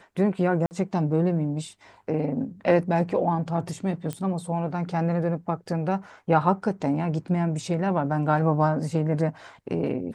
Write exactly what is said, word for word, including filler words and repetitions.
Diyorum ki ya gerçekten böyle miymiş? Ee, evet belki o an tartışma yapıyorsun ama sonradan kendine dönüp baktığında ya hakikaten ya gitmeyen bir şeyler var. Ben galiba bazı şeyleri e,